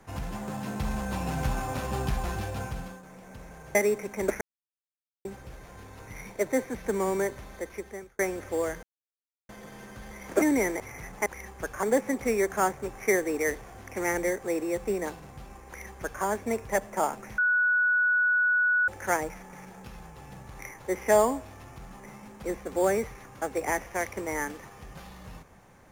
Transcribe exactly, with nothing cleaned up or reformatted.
Ready to confirm. If this is the moment that you've been praying for, tune in and listen to your cosmic cheerleader, Commander Lady Athena, for Cosmic Pep Talks with Christ. The show is the voice of the Ashtar Command.